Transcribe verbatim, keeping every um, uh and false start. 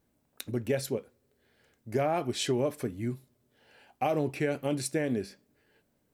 But guess what? God will show up for you. I don't care. Understand this.